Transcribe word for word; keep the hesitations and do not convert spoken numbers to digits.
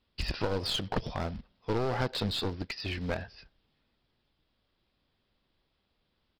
I teffɣeḍ seg uxxam, ṛuḥ ad tenseḍ deg tejmaɛt.